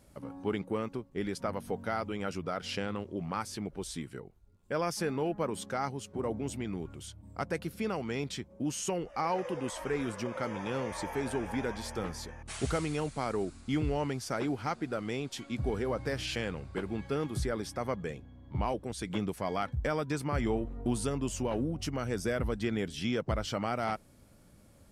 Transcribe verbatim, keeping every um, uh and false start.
Por enquanto, ele estava focado em ajudar Shannon o máximo possível. Ela acenou para os carros por alguns minutos, até que finalmente o som alto dos freios de um caminhão se fez ouvir à distância. O caminhão parou e um homem saiu rapidamente e correu até Shannon, perguntando se ela estava bem. Mal conseguindo falar, ela desmaiou, usando sua última reserva de energia para chamar a